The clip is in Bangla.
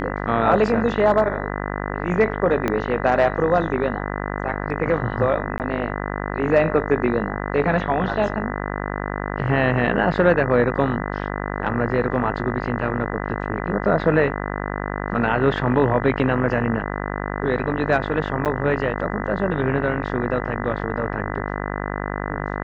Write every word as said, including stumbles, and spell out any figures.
তাহলে কিন্তু সে আবার রিজেক্ট করে দিবে, সে তার অ্যাপ্রুভাল দিবে না, চাকরি থেকে মানে রিজাইন করতে দিবে না। তো এখানে সমস্যা আছে না? হ্যাঁ হ্যাঁ, না আসলে দেখো এরকম আমরা যে এরকম আজগুবি চিন্তা ভাবনা করতেছি এগুলো তো আসলে মানে আদৌ সম্ভব হবে কিনা আমরা জানি না। তো এরকম যদি আসলে সম্ভব হয়ে যায় তখন তো আসলে বিভিন্ন ধরনের সুবিধাও থাকবে, অসুবিধাও থাকবে।